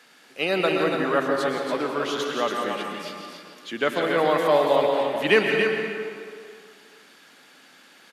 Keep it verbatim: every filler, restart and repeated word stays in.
And I'm going to be referencing other verses throughout Ephesians. So you're definitely going to want to follow along. If you didn't,